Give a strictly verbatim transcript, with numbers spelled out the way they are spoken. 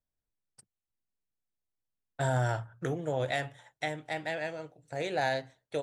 À đúng rồi em em em em em, em cũng thấy là chỗ